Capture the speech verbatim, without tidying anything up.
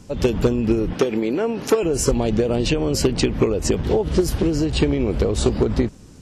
Poate când terminăm, fără să mai deranjăm, însă circulație. optsprezece minute au socotit.